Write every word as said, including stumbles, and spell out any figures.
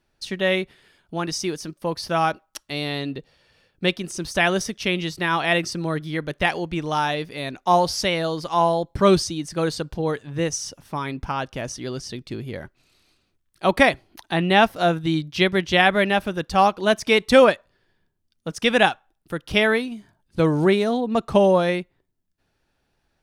yesterday. Wanted to see what some folks thought, and making some stylistic changes now, adding some more gear, but that will be live, and all sales, all proceeds go to support this fine podcast that you're listening to here. Okay, enough of the jibber-jabber, enough of the talk. Let's get to it. Let's give it up for Kerry, the real McCoy.